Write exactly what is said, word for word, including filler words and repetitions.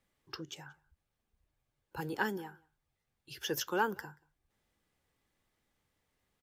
uczucia. Pani Ania, ich przedszkolanka.